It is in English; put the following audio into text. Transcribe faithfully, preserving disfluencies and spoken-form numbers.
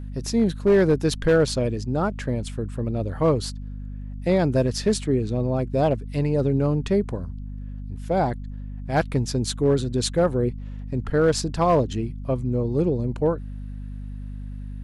it seems clear that this parasite is not transferred from another host, and that its history is unlike that of any other known tapeworm. In fact, Atkinson scores a discovery in parasitology of no little importance.